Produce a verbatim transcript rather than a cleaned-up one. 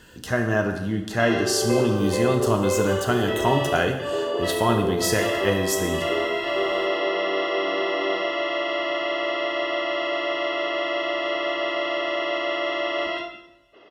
It came out of the U K this morning, New Zealand time, is that Antonio Conte is finally being sacked as the